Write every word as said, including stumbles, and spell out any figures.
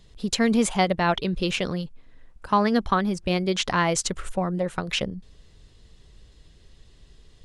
He turned his head about impatiently, calling upon his bandaged eyes to perform their function.